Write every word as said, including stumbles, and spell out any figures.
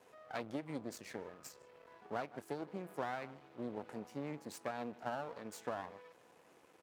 I give you this assurance. Like the Philippine flag, we will continue to stand tall and strong.